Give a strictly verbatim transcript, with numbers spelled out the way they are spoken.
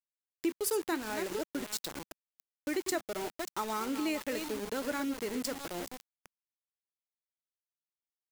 திப்பு சுல்தான் ஆளுங்க பிடிச்சிட்டாங்க. பிடிச்சப்புறம் அவன் ஆங்கிலேயர்களுக்கு உதவுறான்னு தெரிஞ்சப்புறம்